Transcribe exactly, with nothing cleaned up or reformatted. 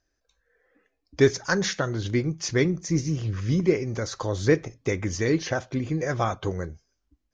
Des Anstandes wegen zwängt sie sich wieder in das Korsett der gesellschaftlichen Erwartungen.